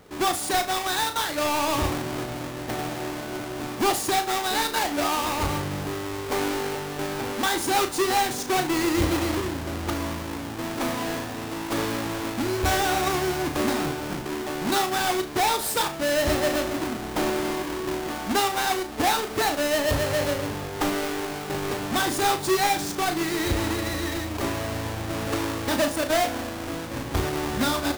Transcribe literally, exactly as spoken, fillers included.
Você não é maior. Você não é melhor. Mas eu te escolhi. Não, não é o teu saber. Não é o teu querer. Mas eu te escolhi. Quer receber? Não é